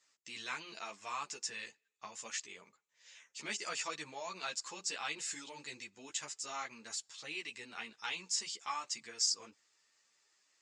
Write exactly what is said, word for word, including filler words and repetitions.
die lang erwartete Auferstehung. Ich möchte euch heute Morgen als kurze Einführung in die Botschaft sagen, dass Predigen ein einzigartiges und